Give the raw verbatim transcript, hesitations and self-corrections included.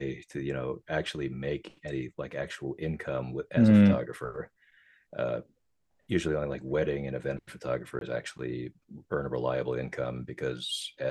to, you know, actually make any like actual income with as mm. a photographer. Uh, usually only like wedding and event photographers actually earn a reliable income, because